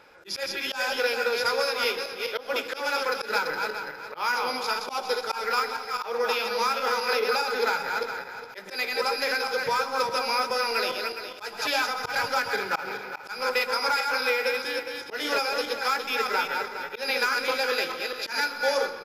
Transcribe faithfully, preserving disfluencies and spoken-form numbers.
இசைப்பிரியாகிற எங்களுடைய சகோதரியை எப்படி கேவலப்படுத்துகிறார்கள். ராணுவம் சஸ்வாத்திருக்கார்களா, அவருடைய மார்பகங்களை விளாக்குகிறார்கள். எத்தனை குழந்தைகளுக்கு பால் கொடுத்த மார்பகங்களை பச்சையாக படம் காட்டுகின்றார்கள். தங்களுடைய கமராக்களில் எடுத்து வெளியுலகத்துக்கு காட்டியிருக்கிறார்கள். இதனை நான் சொல்லவில்லை. சேனல் போர்